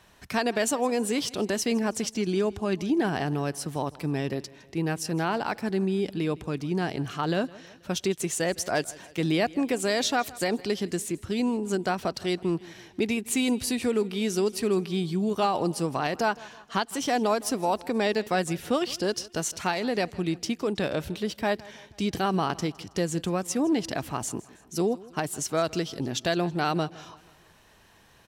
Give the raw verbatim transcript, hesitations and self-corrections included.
Keine Besserung in Sicht und deswegen hat sich die Leopoldina erneut zu Wort gemeldet. Die Nationalakademie Leopoldina in Halle versteht sich selbst als Gelehrtengesellschaft. Sämtliche Disziplinen sind da vertreten. Medizin, Psychologie, Soziologie, Jura und so weiter. Hat sich erneut zu Wort gemeldet, weil sie fürchtet, dass Teile der Politik und der Öffentlichkeit die Dramatik der Situation nicht erfassen. So heißt es wörtlich in der Stellungnahme.